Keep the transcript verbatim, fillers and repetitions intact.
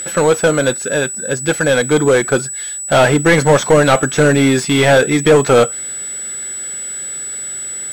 different with him, and it's it's, it's different in a good way because uh, he brings more scoring opportunities. He has he's be able to